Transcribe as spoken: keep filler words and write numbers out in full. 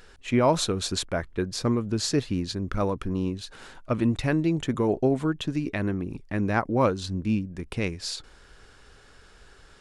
She also suspected some of the cities in Peloponnese of intending to go over to the enemy, and that was indeed the case.